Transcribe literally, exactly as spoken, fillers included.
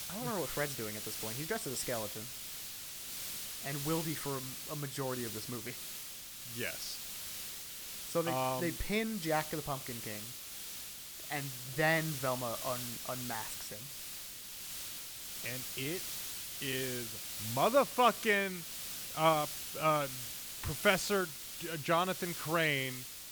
I don't know what Fred's doing at this point. He's dressed as a skeleton. And will be for a majority of this movie. Yes. So they um, they pin Jack the Pumpkin King, and then Velma un, unmasks him. And it is motherfucking uh, uh, Professor J- Jonathan Crane